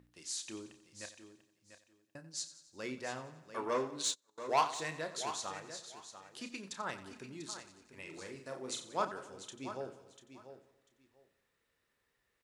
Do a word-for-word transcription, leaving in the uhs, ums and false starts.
They stood, hands, lay down, arose, walked and exercised, keeping time with the music in a way that was wonderful to behold.